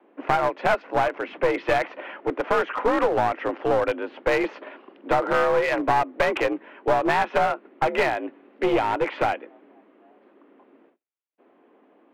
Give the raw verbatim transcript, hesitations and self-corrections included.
Final test flight for SpaceX with the first crew to launch from Florida to space. Doug Hurley and Bob Behnken. Well, NASA, again, beyond excited.